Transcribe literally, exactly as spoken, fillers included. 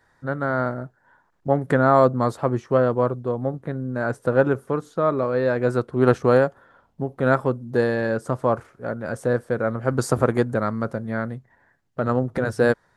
ان انا ممكن اقعد مع اصحابي شويه برضه، ممكن استغل الفرصه لو هي اجازه طويله شويه. ممكن اخد آه، سفر، يعني اسافر، انا بحب السفر جدا عامه يعني. فانا ممكن اسافر.